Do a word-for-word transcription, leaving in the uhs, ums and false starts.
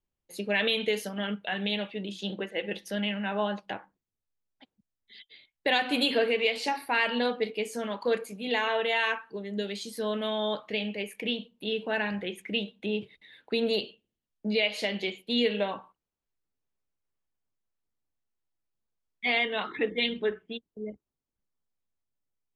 Sicuramente sono al- almeno più di cinque sei persone in una volta. Però ti dico che riesci a farlo perché sono corsi di laurea dove ci sono trenta iscritti, quaranta iscritti, quindi riesci a gestirlo. Eh no, così è impossibile.